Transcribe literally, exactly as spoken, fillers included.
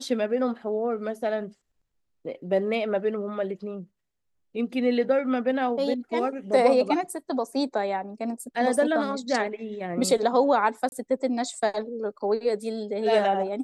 ما بينهم حوار مثلا بناء ما بينهم هما الاثنين. يمكن اللي دار ما بينها هي وبين حوار كانت باباها هي بقى. كانت ست بسيطة، يعني كانت ست انا ده اللي بسيطة، انا قصدي مش عليه مش يعني. اللي هو عارفة الستات الناشفة القوية دي اللي لا هي لا يعني